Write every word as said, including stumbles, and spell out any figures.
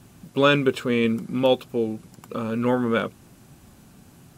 blend between multiple uh, normal map